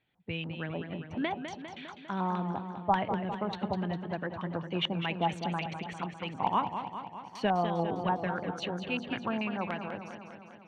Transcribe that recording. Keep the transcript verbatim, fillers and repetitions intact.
being really intimate. Um, but in the first couple minutes of every conversation, my guest might take something off. So whether it's your engagement ring or whether it's